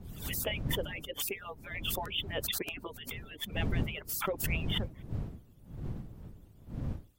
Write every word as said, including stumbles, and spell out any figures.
things that I just feel very fortunate to be able to do as a member of the Appropriations